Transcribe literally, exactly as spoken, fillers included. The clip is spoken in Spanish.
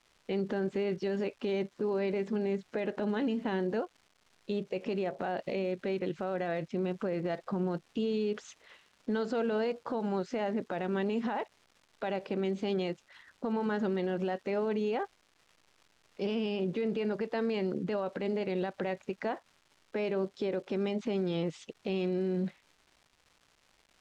Entonces yo sé que tú eres un experto manejando y te quería pa- eh, pedir el favor a ver si me puedes dar como tips, no solo de cómo se hace para manejar, para que me enseñes como más o menos la teoría. Eh, yo entiendo que también debo aprender en la práctica, pero quiero que me enseñes en,